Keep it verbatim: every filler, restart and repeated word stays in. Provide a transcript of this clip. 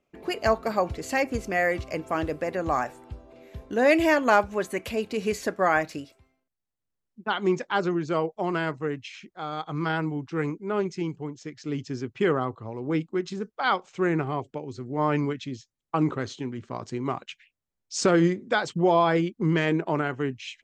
quit alcohol to save his marriage and find a better life. Learn how love was the key to his sobriety. That means, as a result, on average, uh, a man will drink nineteen point six litres of pure alcohol a week, which is about three and a half bottles of wine, which is unquestionably far too much. So that's why men, on average,